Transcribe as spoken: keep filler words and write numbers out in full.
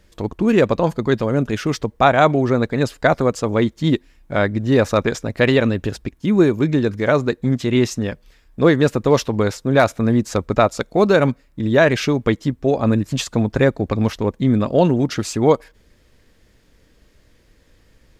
структуре, а потом в какой-то момент решил, что пора бы уже наконец вкатываться в ай ти, где, соответственно, карьерные перспективы выглядят гораздо интереснее. Ну и вместо того, чтобы с нуля становиться, пытаться кодером, Илья решил пойти по аналитическому треку, потому что вот именно он лучше всего